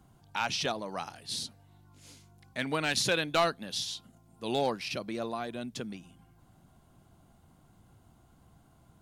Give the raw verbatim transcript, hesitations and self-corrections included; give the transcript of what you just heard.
I shall arise. And when I sit in darkness, the Lord shall be a light unto me.